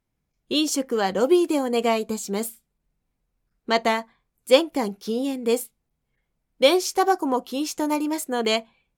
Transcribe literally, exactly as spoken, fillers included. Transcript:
飲食はロビーでお願いいたします。また、全館禁煙です。電子タバコも禁止となりますので、